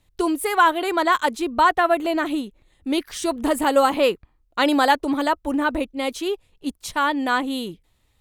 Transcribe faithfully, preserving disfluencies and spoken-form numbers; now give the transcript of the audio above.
तुमचे वागणे मला अजिबात आवडले नाही. मी क्षुब्ध झालो आहे आणि मला तुम्हाला पुन्हा भेटण्याची इच्छा नाही!